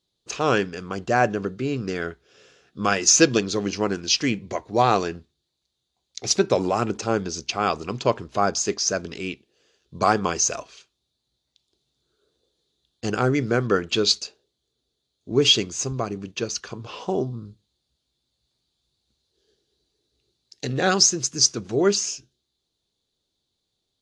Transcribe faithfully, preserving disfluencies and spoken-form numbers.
time, and my dad never being there, my siblings always running the street, buck wilding. I spent a lot of time as a child, and I'm talking five, six, seven, eight, by myself. And I remember just wishing somebody would just come home. And now since this divorce,